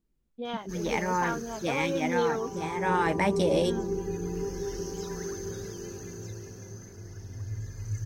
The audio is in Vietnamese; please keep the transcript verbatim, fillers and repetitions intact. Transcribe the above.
Nha, chị Dạ điện rồi, sau nha. Cảm dạ ơn dạ em rồi, nhiều. dạ rồi, ba chị.